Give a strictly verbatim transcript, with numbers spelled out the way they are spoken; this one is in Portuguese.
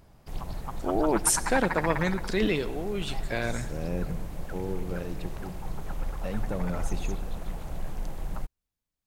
Putz, cara, eu tava vendo o trailer hoje, cara. Sério? Pô, velho, tipo... É, então, eu assisti o